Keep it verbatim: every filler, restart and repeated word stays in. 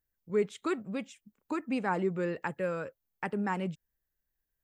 which could which could be valuable at a at a managed